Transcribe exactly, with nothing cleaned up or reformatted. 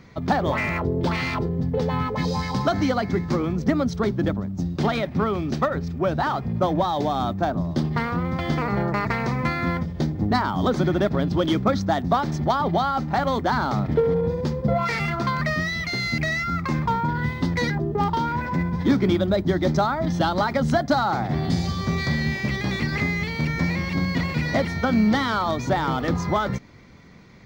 pedal. Let the electric prunes demonstrate the difference. Play it prunes first without the wah-wah pedal. Now, listen to the difference when you push that Vox wah-wah pedal down. You can even make your guitar sound like a sitar. It's the now sound. It's what's